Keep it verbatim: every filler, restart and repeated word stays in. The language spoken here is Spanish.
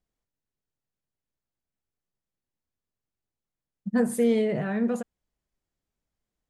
Sí, a mí me pasa.